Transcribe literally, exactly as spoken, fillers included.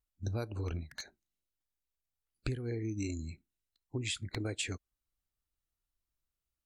Два дворника. Первое видение. Уличный кабачок.